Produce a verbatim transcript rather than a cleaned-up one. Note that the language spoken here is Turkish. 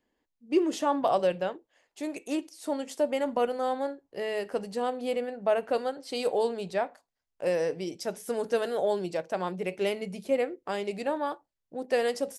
Bir muşamba alırdım. Çünkü ilk sonuçta benim barınağımın, e, kalacağım yerimin, barakamın şeyi olmayacak. E, bir çatısı muhtemelen olmayacak. Tamam, direklerini dikerim aynı gün ama muhtemelen çatısı